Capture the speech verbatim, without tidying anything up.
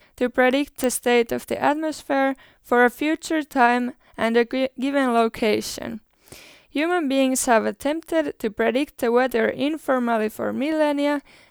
to predict the state of the atmosphere for a future time and a given location. Human beings have attempted to predict the weather informally for millennia,